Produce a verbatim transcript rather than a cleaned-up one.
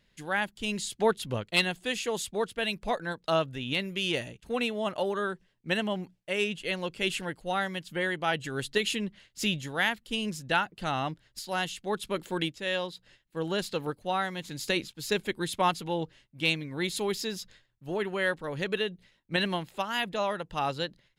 DraftKings Sportsbook, an official sports betting partner of the N B A. twenty-one older, minimum age and location requirements vary by jurisdiction. See DraftKings.com slash sportsbook for details for a list of requirements and state-specific responsible gaming resources. Void where prohibited. Minimum five dollars deposit.